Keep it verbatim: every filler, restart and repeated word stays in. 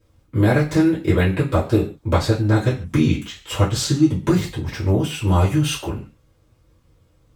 Marathon event پتہٕ بسنت نگر بیچ ژھۄٹہٕ سۭتۍ بٔرتھ وٕچھن اوس مایوس کن۔